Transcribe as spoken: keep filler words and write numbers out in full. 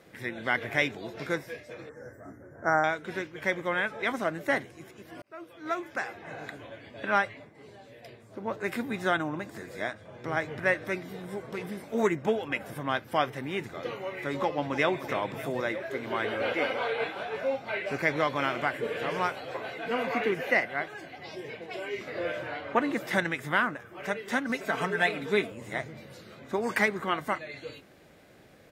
about the cables because uh, cause the, the cable's gone out the other side instead. It's, it's loads, loads better. And like, so what? They could redesign all the mixers, yeah. But like, but, they, but if you've already bought a mixer from like five or ten years ago, so you got one with the old style before they bring you my new idea. So the cables are gone out the back of it. So I'm like, you know what we could do instead, right? Why don't you just turn the mixer around? Turn, turn the mixer one hundred eighty degrees, yeah. So all the cables come out the front.